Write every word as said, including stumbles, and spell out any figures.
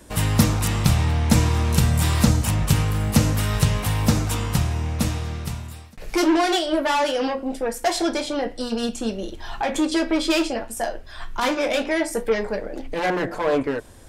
Good morning, Uvalde, and welcome to our special edition of E V T V, our teacher appreciation episode. I'm your anchor, Saphira Clearman. And I'm your co-anchor,